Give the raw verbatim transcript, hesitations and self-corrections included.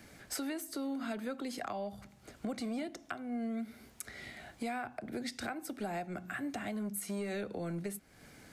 So wirst du halt wirklich auch motiviert, am, ja, wirklich dran zu bleiben an deinem Ziel und wirst